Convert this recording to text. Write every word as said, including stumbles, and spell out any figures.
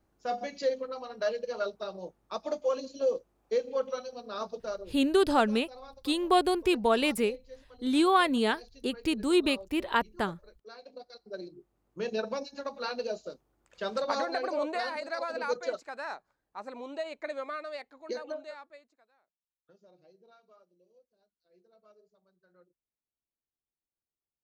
Submit చేయకుండా మనం direct గా వెళ్తాము, అప్పుడు పోలీసులు ఎయిర్పోర్ట్ లోనే మనం ఆపుతారు। হিন্দু ধর্মে কিংবদন্তি বলে যে লিওয়ানিয়া একটি দুই ব্যক্তির আত্মা। మేము నిర్బంధించడం ప్లాన్ కాదు సార్, చంద్రబాబు నాయుడు ముందే హైదరాబాద్ లో ఆపేయొచ్చు కదా, అసలు ముందే ఇక్కడ విమానం ఎక్కకుండా ముందే ఆపేయొచ్చు కదా సార్। హైదరాబాద్ లో హైదరాబాద్ కి సంబంధించిన